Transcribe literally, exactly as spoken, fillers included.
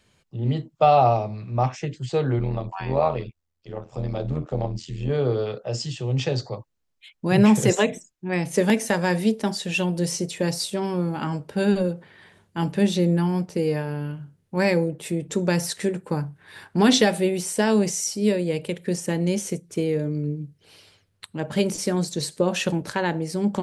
limite pas à marcher tout seul le long d'un Ouais. couloir et, et je reprenais ma douche comme un petit vieux euh, assis sur une chaise, quoi. Ouais, Donc, non, euh, c'est vrai que, ouais, c'est vrai que ça va vite, hein, ce genre de situation euh, un peu, un peu gênante et euh, ouais, où tu tout bascule, quoi. Moi, j'avais eu ça aussi euh, il y a quelques années. C'était euh, après une séance de sport, je suis rentrée à la maison.